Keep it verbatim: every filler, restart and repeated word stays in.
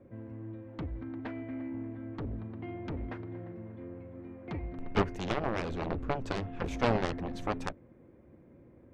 Both the analyzer and the printer have strong magnets for attachment.